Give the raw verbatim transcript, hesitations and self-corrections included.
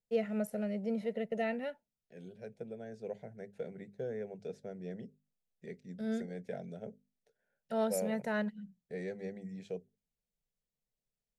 سياحة مثلا، اديني فكرة كده عنها. الحتة اللي أنا عايز أروحها هناك في أمريكا هي منطقة اسمها ميامي. دي أكيد امم. سمعتي عنها. اه، سمعت عنها. فهي ميامي دي شط